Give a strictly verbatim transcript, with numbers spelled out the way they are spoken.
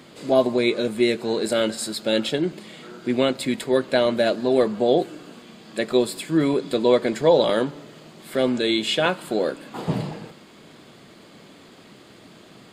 while the weight of the vehicle is on suspension. We want to torque down that lower bolt that goes through the lower control arm from the shock fork.